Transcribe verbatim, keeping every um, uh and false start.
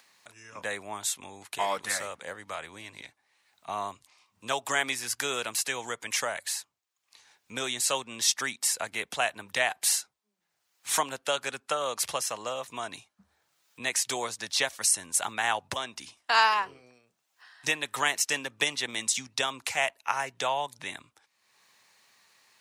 Yeah. Day one, Smooth. Kid, All what's day. up, everybody? We in here. Um, no Grammys is good. I'm still ripping tracks. Million sold in the streets. I get platinum daps. From the thug of the thugs, plus I love money. Next door is the Jeffersons. I'm Al Bundy. Ah. Then the Grants, then the Benjamins. You dumb cat, I dogged them.